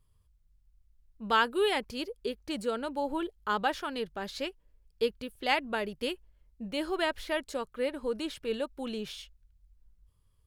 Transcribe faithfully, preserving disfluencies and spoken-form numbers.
বাগুইআটির একটি জনবহুল আবাসনের পাশে একটি ফ্ল্যাট বাড়িতে দেহ ব্যবসার চক্রের হদিশ পেল পুলিশ